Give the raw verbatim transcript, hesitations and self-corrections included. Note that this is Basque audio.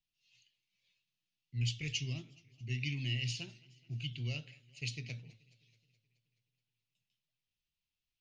Mespretxua, begirune eza, ukituak, festetako.